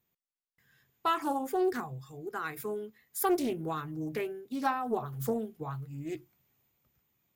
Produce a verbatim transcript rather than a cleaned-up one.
八號風球好大風，新田環湖徑依家橫風橫雨